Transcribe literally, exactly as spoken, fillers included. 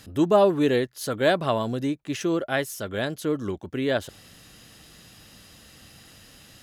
दुबाव विरयत सगळ्या भावांमदीं किशोर आयज सगळ्यांत चड लोकप्रिय आसा.